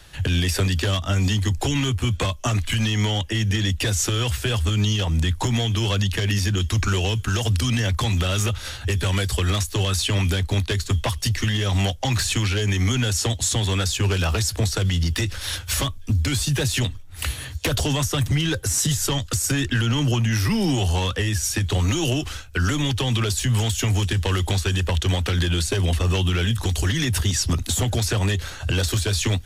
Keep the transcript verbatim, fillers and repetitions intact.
Les syndicats indiquent qu'on ne peut pas impunément aider les casseurs, faire venir des commandos radicalisés de toute l'Europe, leur donner un camp de base et permettre l'instauration d'un contexte particulièrement anxiogène et menaçant sans en assurer la responsabilité. Fin de citation. quatre-vingt-cinq mille six cents, c'est le nombre du jour et c'est en euros le montant de la subvention votée par le Conseil départemental des Deux-Sèvres en faveur de la lutte contre l'illettrisme. Sont concernés l'association